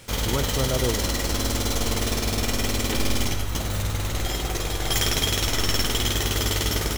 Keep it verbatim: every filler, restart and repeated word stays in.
We went for another one.